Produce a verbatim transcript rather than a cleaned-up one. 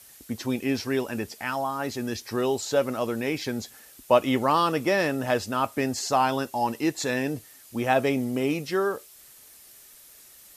between Israel and its allies in this drill, seven other nations. But Iran, again, has not been silent on its end. We have a major